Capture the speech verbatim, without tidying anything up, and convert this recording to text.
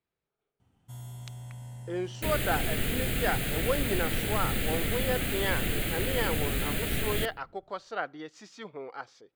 Nsuo da ɛtene bi a ɛwɔ nyinaso a wɔn ho yɛ den a nkanea a wɔn ahosuo yɛ akokɔsrade sisi ho ase.